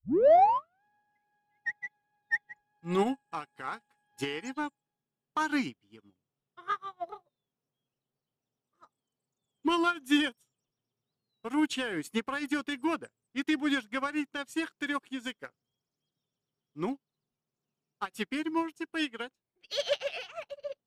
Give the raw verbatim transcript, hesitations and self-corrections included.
Ну, а как? Дерево по рыбьему. Молодец! Ручаюсь, не пройдет и года, и ты будешь говорить на всех трех языках. Ну, а теперь можете поиграть.